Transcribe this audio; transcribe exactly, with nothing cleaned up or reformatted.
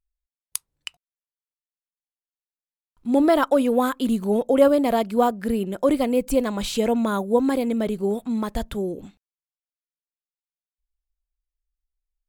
Mumera uyu wa irigo uria wina rangi wa green uriganitie na maciaro maguo maria ni marigo matatu.